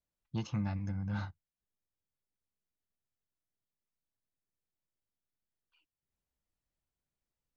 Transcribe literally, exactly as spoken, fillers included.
也挺难得的。